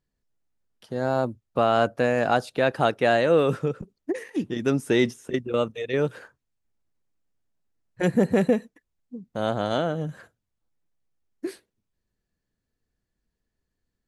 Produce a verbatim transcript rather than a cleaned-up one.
क्या बात है, आज क्या खा के आए हो? एकदम सही सही जवाब दे रहे हो। हाँ हाँ।